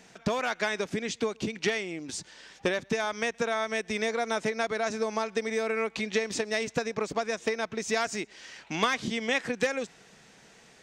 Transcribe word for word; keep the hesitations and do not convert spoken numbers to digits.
Τώρα κάνει το finish του ο King James. Τελευταία μέτρα με την έγρανα θέλει να περάσει το Multi Meteor. Ο King James σε μια ίστατη προσπάθεια θέλει να πλησιάσει. Μάχη μέχρι τέλους.